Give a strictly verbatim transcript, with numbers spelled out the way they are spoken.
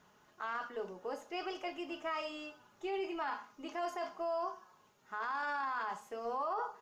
आप लोगों को स्क्रेबल करके दिखाई। क्यों रिद्धिमा, दिखाओ सबको। हाँ, सो